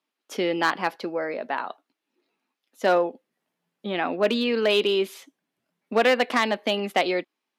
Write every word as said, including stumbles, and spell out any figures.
to not have to worry about. So, you know, what do you ladies, what are the kind of things that you're